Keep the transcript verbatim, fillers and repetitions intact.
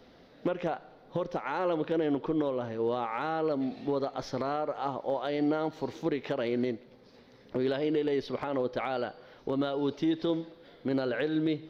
marka horta caalamkan aynu ku noolahay waa caalam wada asraar ah oo aynaan furfuri karaynin oo ilaahayna leeyahay subxaanahu wa tacaala wamaa uutiitum min alcilmi